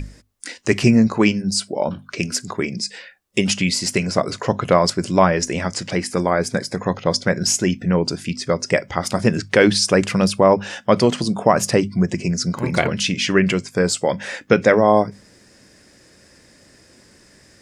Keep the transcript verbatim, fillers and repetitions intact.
The King and Queens one, Kings and Queens, introduces things like there's crocodiles with lyres that you have to place the lyres next to the crocodiles to make them sleep in order for you to be able to get past. And I think there's ghosts later on as well. My daughter wasn't quite as taken with the Kings and Queens okay. one. She, she enjoyed the first one. But there are